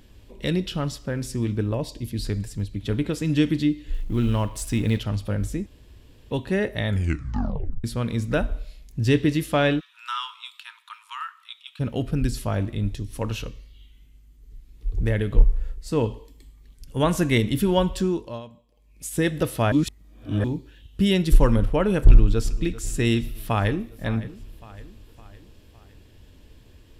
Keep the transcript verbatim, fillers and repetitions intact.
any transparency will be lost if you save this image picture, because in J P G you will not see any transparency. Okay, and this one is the J P G file. Now you can convert, you can open this file into Photoshop. There you go. So once again, if you want to uh, save the file to P N G format, what you have to do, just click save file and